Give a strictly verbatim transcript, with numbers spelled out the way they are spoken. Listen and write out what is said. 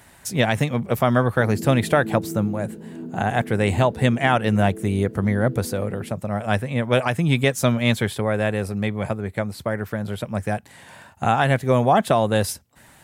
Yeah, I think if I remember correctly, Tony Stark helps them with uh, after they help him out in like the premiere episode or something. Or I think, you know, but I think you get some answers to where that is, and maybe how they become the Spider Friends or something like that. Uh, I'd have to go and watch all of this.